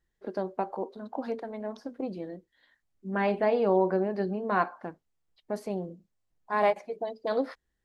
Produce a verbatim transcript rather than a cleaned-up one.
tanto pra correr também não sofridinho, né? Mas a yoga, meu Deus, me mata. Tipo assim, parece que estão enfiando